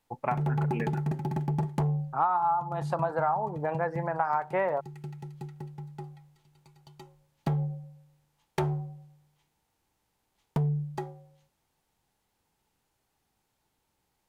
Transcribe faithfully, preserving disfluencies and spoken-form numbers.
वो प्रार्थना कर लेना। हाँ हाँ मैं समझ रहा हूँ, गंगा जी में नहा के